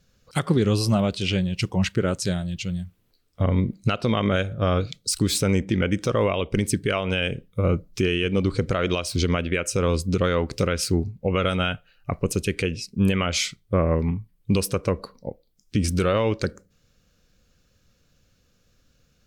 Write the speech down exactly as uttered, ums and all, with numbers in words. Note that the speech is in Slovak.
Ako vy rozoznávate, že je niečo konšpirácia a niečo nie? Um, na to máme uh, skúsený tým editorov, ale principiálne uh, tie jednoduché pravidlá sú, že mať viacero zdrojov, ktoré sú overené a v podstate keď nemáš um, dostatok tých zdrojov, tak